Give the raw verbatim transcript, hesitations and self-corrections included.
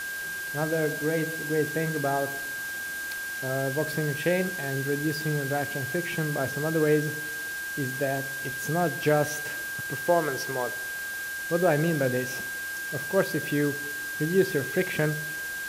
Another great, great thing about uh, voxing a chain and reducing your drive train friction by some other ways is that it's not just a performance mode. What do I mean by this? Of course, if you reduce your friction,